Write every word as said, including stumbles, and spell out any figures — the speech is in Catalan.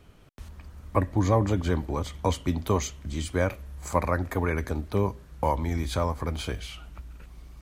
Per posar uns exemples, els pintors Gisbert, Ferran Cabrera Cantó o Emili Sala Francés.